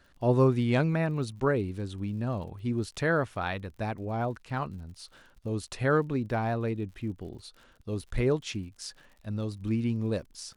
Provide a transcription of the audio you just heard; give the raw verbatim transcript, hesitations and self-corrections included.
Although the young man was brave, as we know, he was terrified at that wild countenance, those terribly dilated pupils, those pale cheeks, and those bleeding lips.